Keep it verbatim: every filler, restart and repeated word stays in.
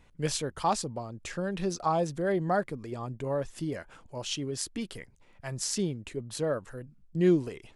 Mister Casaubon turned his eyes very markedly on Dorothea while she was speaking, and seemed to observe her newly.